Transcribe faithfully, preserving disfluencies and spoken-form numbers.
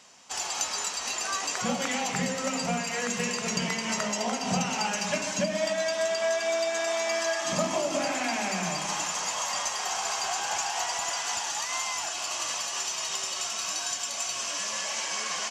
Coming out here from Pioneer State Pavilion, number one five, Justin Kovac.